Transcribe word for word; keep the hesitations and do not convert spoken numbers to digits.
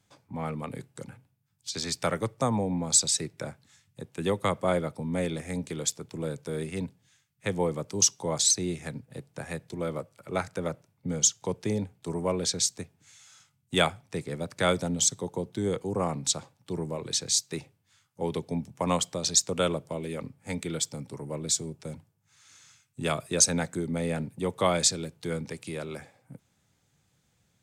maailman ykkönen. Se siis tarkoittaa muun muassa sitä, että joka päivä kun meille henkilöstö tulee töihin, he voivat uskoa siihen, että he tulevat, lähtevät myös kotiin turvallisesti ja tekevät käytännössä koko työuransa turvallisesti. Outokumpu panostaa siis todella paljon henkilöstön turvallisuuteen ja, ja se näkyy meidän jokaiselle työntekijälle